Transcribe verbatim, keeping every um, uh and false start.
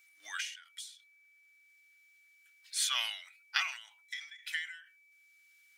warships. So, I don't know, indicator?